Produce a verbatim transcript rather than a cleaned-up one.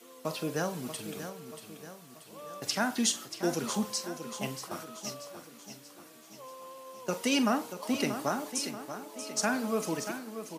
wat we wel moeten doen. Het gaat dus over goed en kwaad. Dat thema, goed en kwaad, zagen we voor het